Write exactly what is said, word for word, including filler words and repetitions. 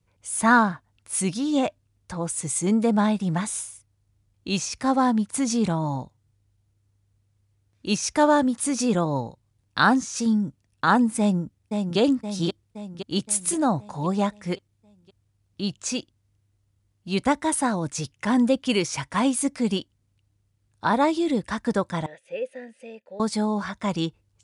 さあ次へと進んでまいります。石川光次郎。石川光次郎、安心安全元気いつつの公約。いち、豊かさを実感できる社会づくり。あらゆる角度から生産性向上を図り、